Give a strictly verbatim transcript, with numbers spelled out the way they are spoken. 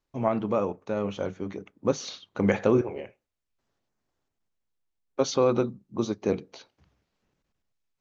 هم عنده بقى وبتاع ومش عارف ايه وكده، بس كان بيحتويهم يعني. بس هو ده الجزء التالت.